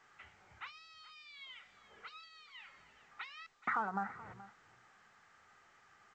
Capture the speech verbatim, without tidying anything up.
好了吗？